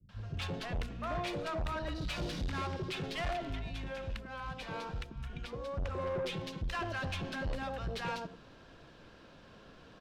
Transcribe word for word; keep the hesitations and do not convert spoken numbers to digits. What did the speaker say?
And most of all is not every year, brother. No, no, that's a love that